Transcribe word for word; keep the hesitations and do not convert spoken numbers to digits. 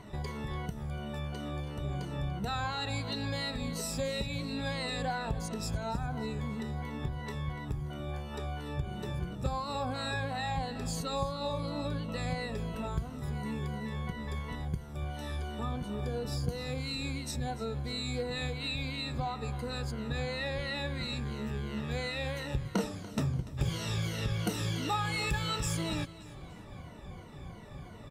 Not even Mary Satan red eyes can stop me. Even though her hand is so damn comfy, under the stage never behave, all because of Mary, Mary. My dancing